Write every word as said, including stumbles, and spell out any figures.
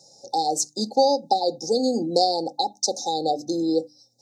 as equal by bringing men up to kind of the